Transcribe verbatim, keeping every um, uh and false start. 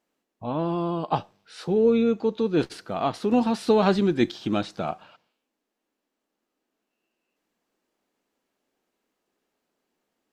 ああ、あ、そういうことですか。あ、その発想は初めて聞きました。